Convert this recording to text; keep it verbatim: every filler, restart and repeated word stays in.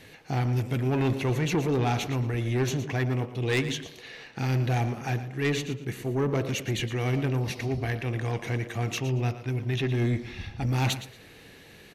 Um, they've been winning trophies over the last number of years and climbing up the leagues. And um, I'd raised it before about this piece of ground, and I was told by Donegal County Council that they would need to do a mass